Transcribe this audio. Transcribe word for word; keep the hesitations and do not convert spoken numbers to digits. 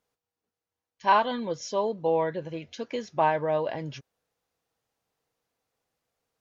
Taran was so bored that he took his biro and